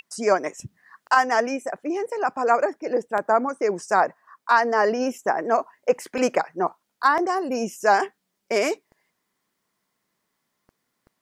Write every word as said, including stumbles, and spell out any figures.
opciones. Analiza. Fíjense las palabras que les tratamos de usar. Analiza, no explica, no. Analiza, ¿eh?